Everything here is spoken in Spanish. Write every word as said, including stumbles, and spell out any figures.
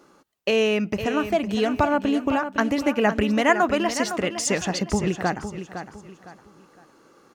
eh, empezaron eh, a hacer guión para la película antes de que la primera novela se, estre- se, o sea, se publicara.